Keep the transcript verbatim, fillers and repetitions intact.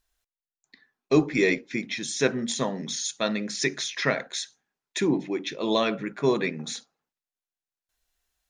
Opiate features seven songs spanning six tracks, two of which are live recordings.